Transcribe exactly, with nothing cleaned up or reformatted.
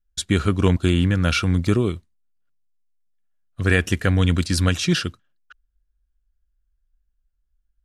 успеха громкое имя нашему герою. Вряд ли кому-нибудь из мальчишек